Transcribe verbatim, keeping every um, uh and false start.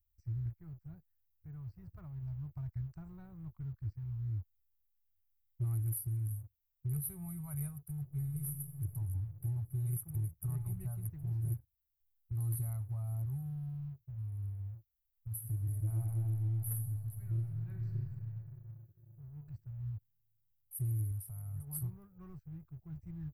según que otras, pero sí es para bailar, ¿no? Para cantarla no creo que sea lo mío. No, yo sí. Yo soy muy variado, tengo playlists de todo. Tengo playlists electrónica, de cumbia, los Yaguarú, eh, los Temerarios. Bueno, está bueno. Sí, o sea. Yaguarú no, no los ubico. ¿Cuál tiene